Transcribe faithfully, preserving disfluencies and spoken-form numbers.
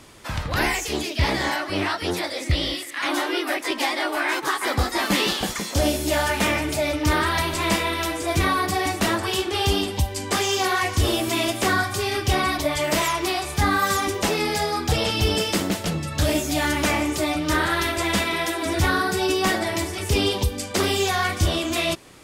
Working together, we help each other's needs. And when we work together, we're impossible to beat. With your hands in my hands and others that we meet, we are teammates all together and it's fun to be. With your hands in my hands and all the others we see, we are teammates.